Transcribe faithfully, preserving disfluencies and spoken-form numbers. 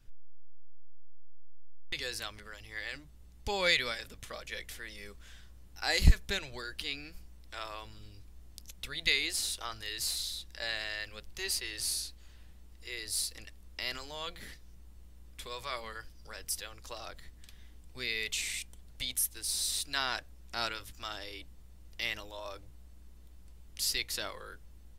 Hey guys, Zombie Run here, and boy do I have the project for you. I have been working um, three days on this, and what this is, is an analog twelve hour redstone clock, which beats the snot out of my analog six hour